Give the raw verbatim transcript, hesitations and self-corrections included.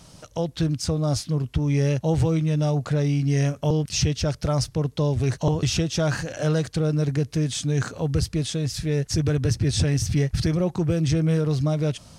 o tym, co nas nurtuje, o wojnie na Ukrainie, o sieciach transportowych, o sieciach elektroenergetycznych, o bezpieczeństwie, cyberbezpieczeństwie. W tym roku będziemy rozmawiać